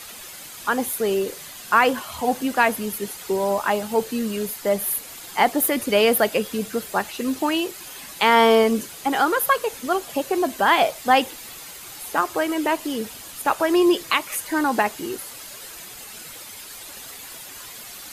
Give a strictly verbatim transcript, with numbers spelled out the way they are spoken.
honestly, I hope you guys use this tool. I hope you use this episode today as like a huge reflection point and and almost like a little kick in the butt. Like, stop blaming Becky. Stop blaming the external Beckys.